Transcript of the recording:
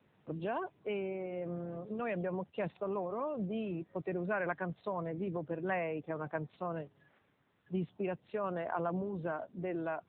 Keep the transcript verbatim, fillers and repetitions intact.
Già, e noi abbiamo chiesto a loro di poter usare la canzone Vivo per lei, che è una canzone di ispirazione alla musa della